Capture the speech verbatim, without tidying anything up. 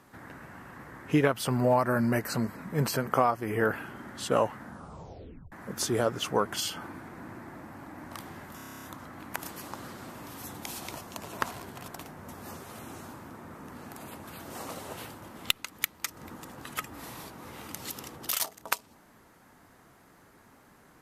heat up some water and make some instant coffee here. So let's see how this works.